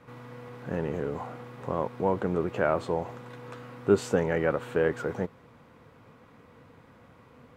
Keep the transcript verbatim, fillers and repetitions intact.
Anywho, well, welcome to the castle. This thing I gotta fix, I think.